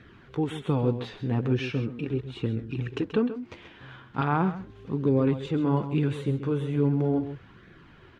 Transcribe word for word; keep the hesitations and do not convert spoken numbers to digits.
Pusto od Nebojšom Ilićem Ilketom, a govorit ćemo i o simpozijumu